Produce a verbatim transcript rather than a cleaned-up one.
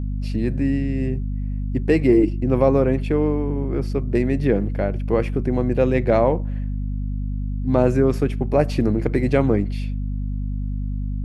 Tido e, e peguei. E no Valorant eu, eu sou bem mediano, cara. Tipo, eu acho que eu tenho uma mira legal, mas eu sou tipo platina, eu nunca peguei diamante.